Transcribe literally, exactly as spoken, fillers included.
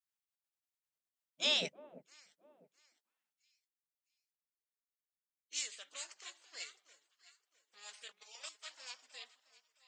É. Isso, é pronto para comer. Com a cebola, vai colocar o tempo.